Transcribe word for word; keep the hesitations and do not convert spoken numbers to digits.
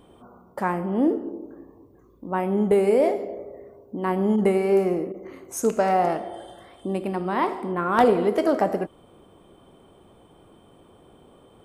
கண், வண்டு, நண்டு. சூப்பர். இன்னைக்கு நம்ம நாலு எழுத்துக்கள் கற்றுக்கிட்டோம்.